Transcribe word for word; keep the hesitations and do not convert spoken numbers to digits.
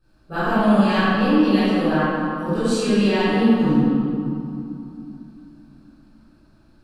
若者や元気な人はお年寄りや妊婦に、